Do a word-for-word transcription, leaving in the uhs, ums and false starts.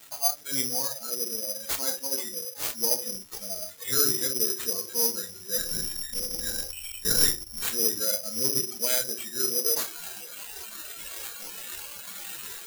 talk anymore. I would, uh, it's my pleasure to welcome uh, Harry Hibbeler to our program, the Director of Harry. Harry, it's really glad, I'm really glad that you're here with us.